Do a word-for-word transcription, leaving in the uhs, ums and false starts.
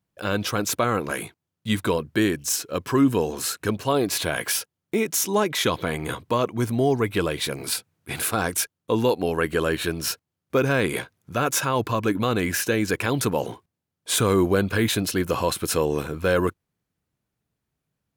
and transparently. You've got bids, approvals, compliance checks. It's like shopping, but with more regulations. In fact, a lot more regulations. But hey, that's how public money stays accountable. So when patients leave the hospital, they're